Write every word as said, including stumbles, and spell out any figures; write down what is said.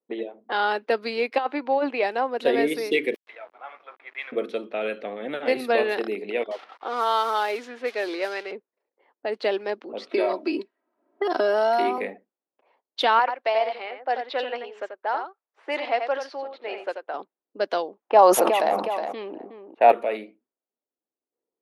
दिया। हाँ, तभी ये काफी बोल दिया ना, मतलब अच्छा, ऐसे इससे कर दिया होगा ना, मतलब कि दिन भर चलता रहता हूँ, है ना, दिन इस बात भर से देख लिया होगा। हाँ हाँ, इसी से कर लिया मैंने। पर चल मैं पूछती हूँ अच्छा अभी। ठीक है। चार पैर हैं पर चल नहीं सकता, सिर है पर सोच नहीं सकता, बताओ क्या हो सकता है? चारपाई।